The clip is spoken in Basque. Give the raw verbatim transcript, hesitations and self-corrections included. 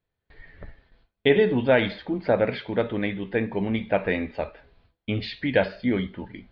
Eredu da hizkuntza berreskuratu nahi duten komunitateentzat, inspirazio iturri.